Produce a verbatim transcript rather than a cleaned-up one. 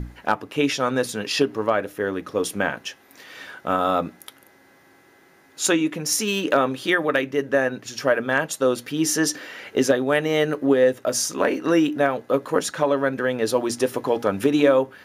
application on this, and it should provide a fairly close match. Um, So you can see um, here what I did then to try to match those pieces is I went in with a slightly, now of course color rendering is always difficult on video,